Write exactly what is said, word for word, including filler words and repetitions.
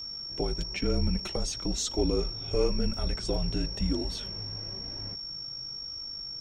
by the German classical scholar Hermann Alexander Diels.